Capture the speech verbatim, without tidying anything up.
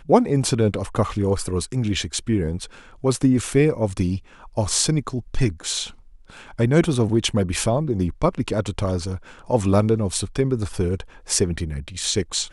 One incident of Cagliostro's English experience was the affair of the arsenical pigs, a notice of which may be found in the Public Advertiser of London of September the third, seventeen eighty-six.